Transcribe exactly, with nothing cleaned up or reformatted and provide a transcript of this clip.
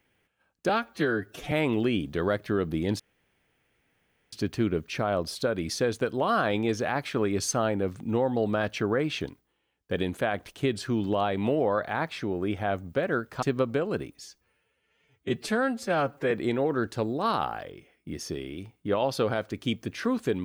Doctor Kang Lee, director of the Institute of Child Study, says that lying is actually a sign of normal maturation, that in fact kids who lie more actually have better cognitive abilities. It turns out that in order to lie, you see, you also have to keep the truth in mind.